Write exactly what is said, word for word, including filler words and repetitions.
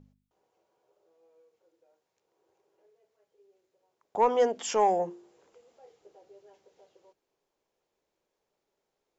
коммент шоу